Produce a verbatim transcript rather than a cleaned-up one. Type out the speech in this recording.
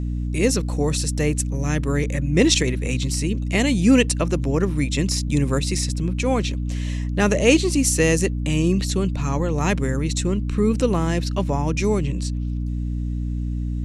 is, of course, the state's library administrative agency and a unit of the Board of Regents, University System of Georgia. Now, the agency says it aims to empower libraries to improve the lives of all Georgians.